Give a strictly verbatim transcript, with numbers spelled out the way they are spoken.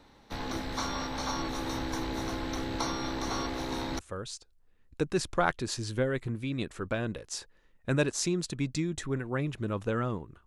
First, that this practice is very convenient for bandits, and that it seems to be due to an arrangement of their own,